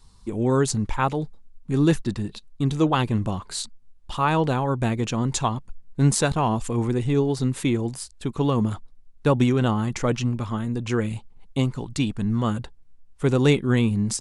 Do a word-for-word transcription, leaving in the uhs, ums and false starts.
the oars and paddle, we lifted it into the wagon box, piled our baggage on top, and set off over the hills and fields to Coloma, W and I trudging behind the dray, ankle-deep in mud, for the late rains